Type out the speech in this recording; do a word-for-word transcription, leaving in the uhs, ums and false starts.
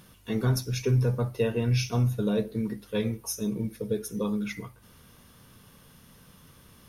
Ein ganz bestimmter Bakterienstamm verleiht dem Getränk seinen unverwechselbaren Geschmack.